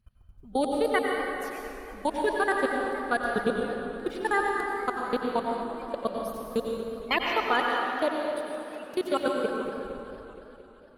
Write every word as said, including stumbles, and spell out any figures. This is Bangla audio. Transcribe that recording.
বদলে দেখা যাচ্ছে বসে ধরা জনপদগুলো তুষারাবৃত অবস্থিত একশো পাঁচ মিটার জলপ্রপাত।